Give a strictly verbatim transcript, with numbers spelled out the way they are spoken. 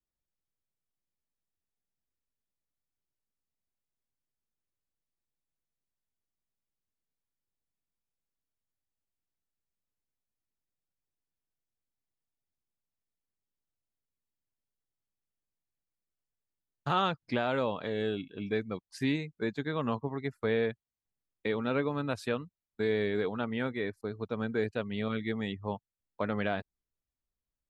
Ah, claro, el, el Death Note. Sí, de hecho que conozco porque fue eh, una recomendación de, de un amigo que fue justamente este amigo el que me dijo, bueno, mira.